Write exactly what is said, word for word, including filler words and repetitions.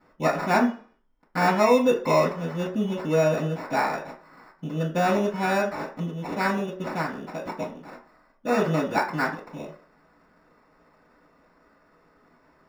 What, son? I hold that God has written his will in the stars, and in the burning of herbs, and in the shining of the sun, and such things. There is no black magic here.